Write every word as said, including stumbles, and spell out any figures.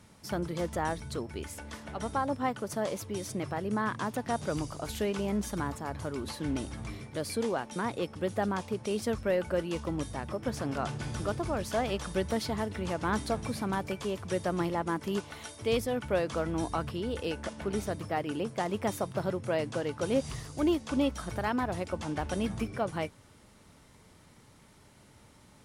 सन् दुई हजार चौबिस। अब पालो भएको छ एसबीएस नेपालीमा आजका प्रमुख अस्ट्रेलियन समाचारहरू सुन्ने। र सुरुवातमा एक वृद्धमाथि टेजर प्रयोग गरिएको मुद्दाको प्रसंग। गत वर्ष एक वृद्ध शहर गृहमा चक्कु समातेकी एक वृद्ध महिलामाथि टेजर प्रयोग गर्नु अघि एक पुलिस अधिकारीले गालीका शब्दहरू प्रयोग गरेकोले उनी कुनै खतरामा रहेको भन्दा पनि दिक्क भए